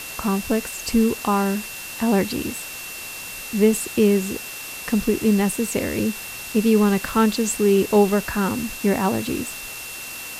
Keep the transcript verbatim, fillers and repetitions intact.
conflicts to our allergies. This is completely necessary if you want to consciously overcome your allergies.